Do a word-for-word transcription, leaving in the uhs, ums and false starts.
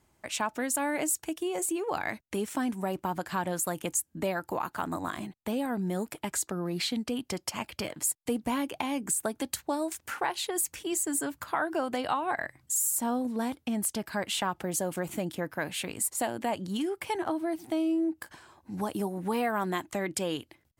Shoppers are as picky as you are. They find ripe avocados like it's their guac on the line. They are milk expiration date detectives. They bag eggs like the twelve precious pieces of cargo they are. So let Instacart shoppers overthink your groceries so that you can overthink what you'll wear on that third date.